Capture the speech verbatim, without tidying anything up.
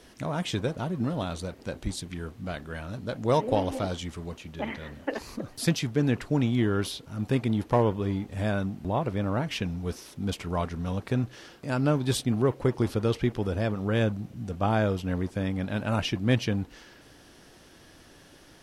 Oh, actually, that I didn't realize that, that piece of your background. That, that well qualifies you for what you did, doesn't it? Since you've been there twenty years, I'm thinking you've probably had a lot of interaction with Mister Roger Milliken. And I know, just you know, real quickly, for those people that haven't read the bios and everything, and, and, and I should mention,